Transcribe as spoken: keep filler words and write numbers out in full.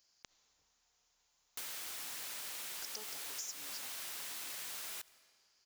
кто такой смуза